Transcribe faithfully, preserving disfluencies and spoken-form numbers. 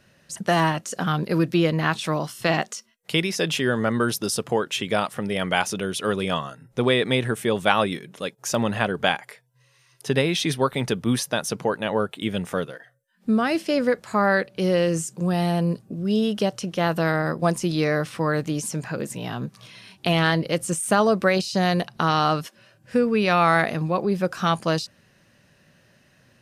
that um, it would be a natural fit. Katie said she remembers the support she got from the ambassadors early on, the way it made her feel valued, like someone had her back. Today, she's working to boost that support network even further. My favorite part is when we get together once a year for the symposium, and it's a celebration of who we are and what we've accomplished.